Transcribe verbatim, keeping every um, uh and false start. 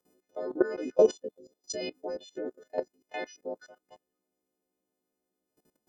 are rarely hosted with the same web server as the actual content.